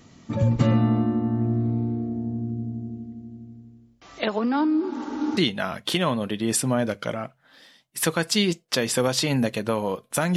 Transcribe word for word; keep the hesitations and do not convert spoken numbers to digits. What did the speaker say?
エゴノンいいな。昨日のリリース前だから、忙しいっちゃ忙しいんだけど、残